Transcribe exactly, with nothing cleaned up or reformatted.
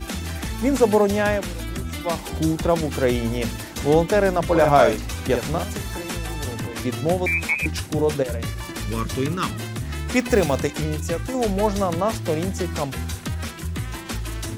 Він забороняє виробництво хутра в Україні. Волонтери наполягають, п'ятнадцять країн Європи відмовили від шкуродерень. Варто і нам. Підтримати ініціативу можна на сторінці кампанії.